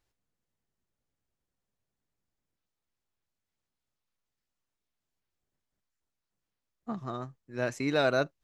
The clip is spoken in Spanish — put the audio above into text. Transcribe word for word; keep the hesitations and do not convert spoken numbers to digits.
Ajá. La, sí, la verdad.